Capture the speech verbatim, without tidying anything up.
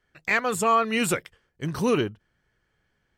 Amazon Music included.